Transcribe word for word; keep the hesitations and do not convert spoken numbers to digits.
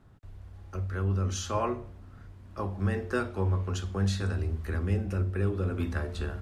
El preu del sòl augmenta com a conseqüència de l'increment del preu de l'habitatge.